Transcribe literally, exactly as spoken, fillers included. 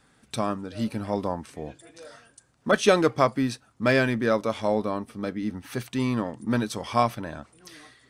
time that he can hold on for. Much younger puppies may only be able to hold on for maybe even fifteen or minutes or half an hour.